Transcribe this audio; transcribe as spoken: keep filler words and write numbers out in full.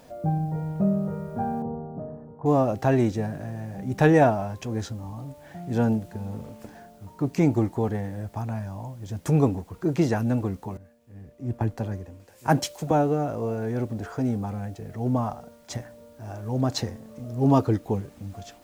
그와 달리 이제 이탈리아 쪽에서는 이런 그 꺾인 글꼴에 반하여 이제 둥근 글꼴, 꺾이지 않는 글꼴이 발달하게 됩니다. 안티쿠바가 어, 여러분들 흔히 말하는 이제 로마체, 로마체, 로마 글꼴인 거죠.